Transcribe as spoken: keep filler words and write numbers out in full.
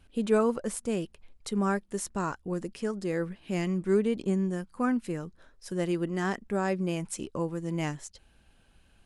He drove a stake to mark the spot where the killdeer hen brooded in the cornfield so that he would not drive Nancy over the nest.